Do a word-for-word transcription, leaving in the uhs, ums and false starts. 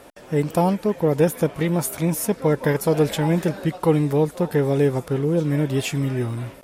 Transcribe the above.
E intanto con la destra prima strinse, poi accarezzò dolcemente il piccolo in volto che valeva per lui almeno dieci milioni.